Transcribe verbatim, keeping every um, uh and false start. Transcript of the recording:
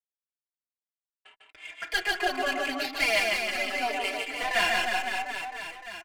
Кто такой Моргенштерн?